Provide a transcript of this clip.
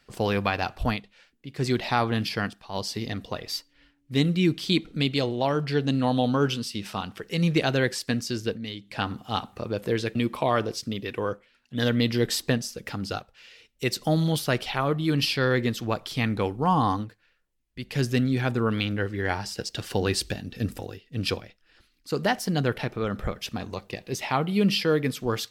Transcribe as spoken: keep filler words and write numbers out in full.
portfolio by that point because you would have an insurance policy in place. Then do you keep maybe a larger than normal emergency fund for any of the other expenses that may come up? If there's a new car that's needed or another major expense that comes up. It's almost like, how do you insure against what can go wrong? Because then you have the remainder of your assets to fully spend and fully enjoy. So that's another type of an approach I might look at, is how do you insure against worst